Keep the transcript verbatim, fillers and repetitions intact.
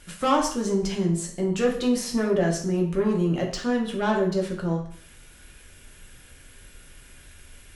Frost was intense, and drifting snow dust made breathing at times rather difficult.